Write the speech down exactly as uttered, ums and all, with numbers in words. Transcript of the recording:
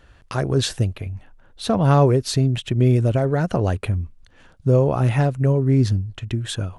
I was thinking, somehow it seems to me that I rather like him, though I have no reason to do so.